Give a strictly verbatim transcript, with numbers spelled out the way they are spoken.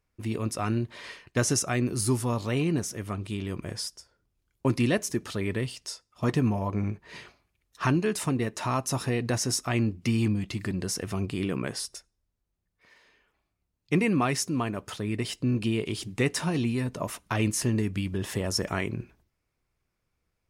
wir uns an, dass es ein souveränes Evangelium ist. Und die letzte Predigt, heute Morgen, handelt von der Tatsache, dass es ein demütigendes Evangelium ist. In den meisten meiner Predigten gehe ich detailliert auf einzelne Bibelverse ein.